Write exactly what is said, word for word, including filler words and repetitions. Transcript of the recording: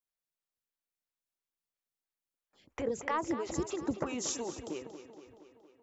ты рассказываешь очень тупые шутки